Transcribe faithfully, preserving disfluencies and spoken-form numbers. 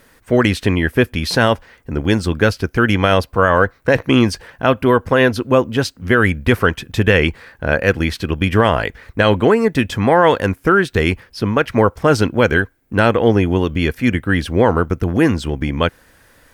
forties to near fifty south, and the winds will gust to thirty miles per hour. That means outdoor plans, well, just very different today. Uh, at least it'll be dry. Now, going into tomorrow and Thursday, some much more pleasant weather. Not only will it be a few degrees warmer, but the winds will be much